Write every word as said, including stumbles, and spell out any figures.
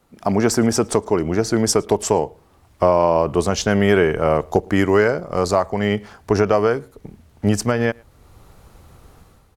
A může si vymyslet cokoliv. Může si vymyslet to, co do značné míry kopíruje zákonný požadavek. Nicméně